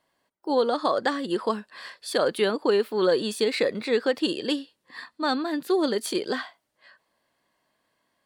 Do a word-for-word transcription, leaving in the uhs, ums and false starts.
过了好大一会儿，小娟恢复了一些神智和体力，慢慢坐了起来。